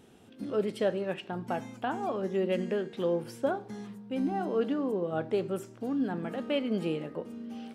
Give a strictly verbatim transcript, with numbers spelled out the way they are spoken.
ഒരു ചെറിയ കഷ്ണം പട്ട, ഒരു രണ്ട് ക്ലോവ്സ്, പിന്നെ ഒരു ടേബിൾ സ്പൂൺ നമ്മുടെ പെരിഞ്ജീരകവും.